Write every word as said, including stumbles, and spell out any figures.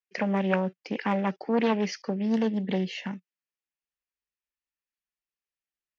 Pietro Mariotti alla Curia Vescovile di Brescia.